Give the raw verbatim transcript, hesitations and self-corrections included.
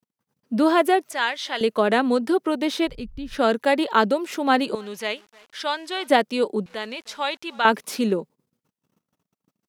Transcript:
দুহাজার চার সালে করা মধ্যপ্রদেশের একটি সরকারি আদমশুমারি অনুযায়ী, সঞ্জয় জাতীয় উদ্যানে ছয়টি বাঘ ছিল।